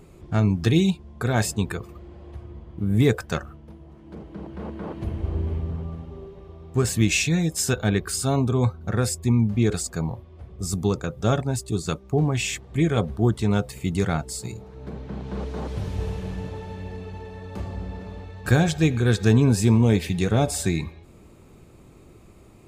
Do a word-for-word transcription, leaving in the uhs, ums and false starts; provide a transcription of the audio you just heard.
Андрей Красников. Вектор. Посвящается Александру Ростымберскому с благодарностью за помощь при работе над Федерацией. Каждый гражданин земной Федерации